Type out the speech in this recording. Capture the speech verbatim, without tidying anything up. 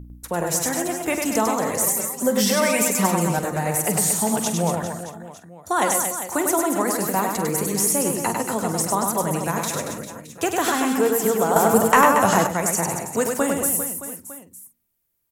Sweater starting at fifty dollars. Luxurious Italian leather bags, and so much more. Plus, Quince only works with factories that use safe, ethical, and responsible manufacturing. Get the high-end goods you'll love without the high price tag with Quince.